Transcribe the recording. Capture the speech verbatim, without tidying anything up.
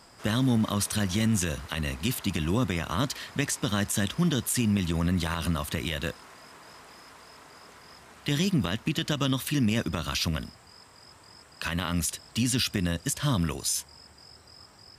Bernum australiense, eine giftige Lorbeerart, wächst bereits seit hundertzehn Millionen Jahren auf der Erde. Der Regenwald bietet aber noch viel mehr Überraschungen. Keine Angst, diese Spinne ist harmlos.